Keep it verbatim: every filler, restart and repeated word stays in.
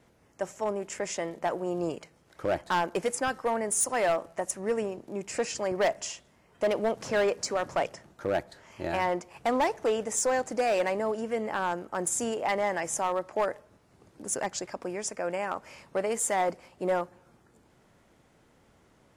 the full nutrition that we need. Correct. Um, if it's not grown in soil that's really nutritionally rich, then it won't carry it to our plate. Correct. Yeah. And, and likely the soil today, and I know even um, on C N N I saw a report, it was actually a couple years ago now, where they said, you know,